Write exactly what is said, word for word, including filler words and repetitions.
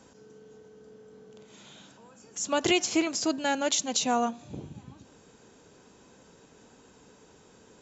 смотреть фильм судная ночь начало